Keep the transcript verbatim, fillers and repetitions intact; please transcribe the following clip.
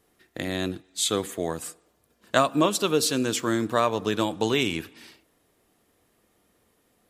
and so forth. Now, most of us in this room probably don't believe